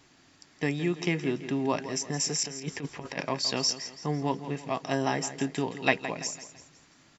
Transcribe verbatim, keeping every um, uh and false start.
The U K will do what is necessary to protect ourselves and work with our allies to do likewise.